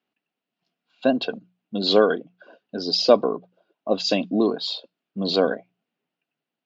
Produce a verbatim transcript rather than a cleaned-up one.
Fenton, Missouri is a suburb of Saint Louis, Missouri.